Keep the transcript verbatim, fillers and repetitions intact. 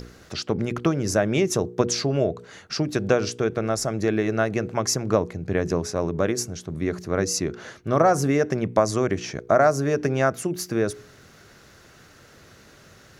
чтобы никто не заметил под шумок. Шутят даже, что это на самом деле иноагент Максим Галкин переоделся Аллы Борисовны, чтобы въехать в Россию. Но разве это не позорище? А разве это не отсутствие...